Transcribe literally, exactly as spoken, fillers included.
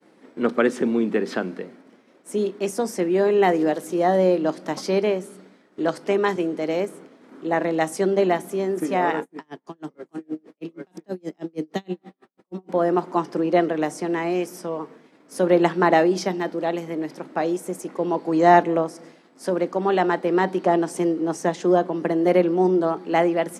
nos parece muy interesante. Sí, eso se vio en la diversidad de los talleres, los temas de interés, la relación de la ciencia sí, sí. Con, los, con el impacto ambiental, cómo podemos construir en relación a eso, sobre las maravillas naturales de nuestros países y cómo cuidarlos, sobre cómo la matemática nos, nos ayuda a comprender el mundo, la diversidad